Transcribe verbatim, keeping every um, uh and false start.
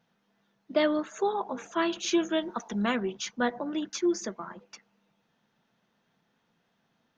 There were four or five children of the marriage, but only two survived.